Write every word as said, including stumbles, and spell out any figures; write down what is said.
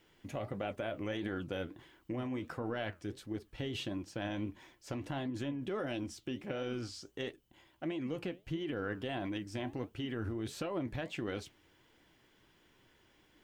Talk about that later, that when we correct, it's with patience and sometimes endurance, because it, I mean, look at Peter again, the example of Peter, who was so impetuous.